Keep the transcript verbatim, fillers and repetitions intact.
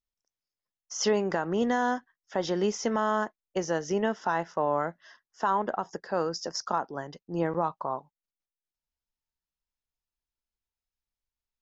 "Syringammina fragilissima" is a xenophyphore found off the coast of Scotland near Rockall.